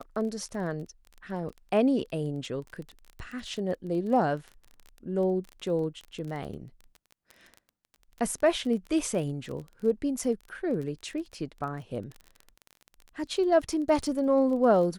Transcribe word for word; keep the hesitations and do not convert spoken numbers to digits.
understand how any angel could passionately love Lord George Germain. Especially this angel who had been so cruelly treated by him. Had she loved him better than all the world,